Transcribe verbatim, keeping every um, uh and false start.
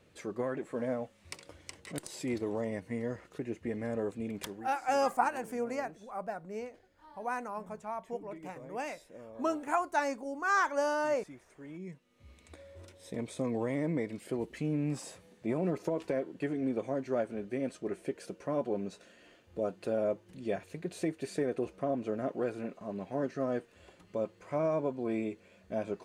Disregard it for now. Let's see the RAM here. Could just be a matter of needing to read. เออ Fast and Furious เอาแบบนี้เพราะว่าน้องเขาชอบพวกรถแข่งด้วยมึงเข้าใจกูมากเลย C three Samsung RAM made in Philippines. The owner thought that giving me the hard drive in advance would have fixed the problems, but uh, yeah, I think it's safe to say that those problems are not resident on the hard drive, but probably as a